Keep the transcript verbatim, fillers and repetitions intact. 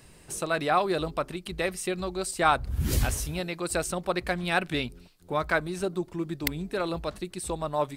salarial e Alan Patrick deve ser negociado. Assim, a negociação pode caminhar bem. Com a camisa do clube do Inter, Alan Patrick soma nove